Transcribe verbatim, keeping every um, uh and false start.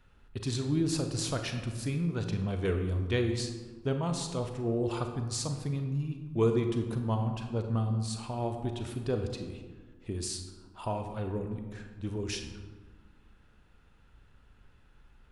It is a real satisfaction to think that in my very young days there must, after all, have been something in me worthy to command that man's half-bitter fidelity, his half-ironic devotion.